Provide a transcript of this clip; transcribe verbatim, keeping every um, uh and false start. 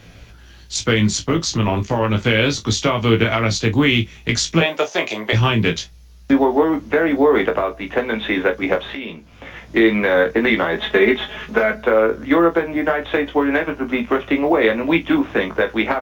Spain's spokesman on foreign affairs, Gustavo de Aristegui, explained the thinking behind it. We were wor very worried about the tendencies that we have seen in uh, in the United States, that uh, Europe and the United States were inevitably drifting away, and we do think that we have